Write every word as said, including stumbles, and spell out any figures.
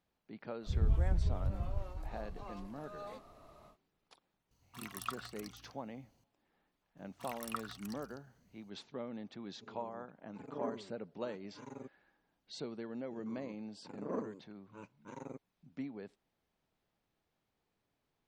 because her grandson had been murdered. He was just age twenty, and following his murder, he was thrown into his car, and the car set ablaze. So there were no remains in order to be with